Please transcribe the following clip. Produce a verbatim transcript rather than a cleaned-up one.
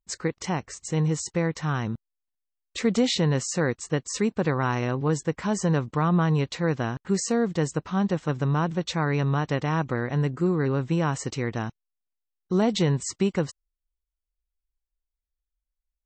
Sanskrit texts in his spare time. Tradition asserts that Sripadaraya was the cousin of Brahmanya Tirtha, who served as the pontiff of the Madhvacharya Mutt at Aber and the guru of Vyasatirtha. Legends speak of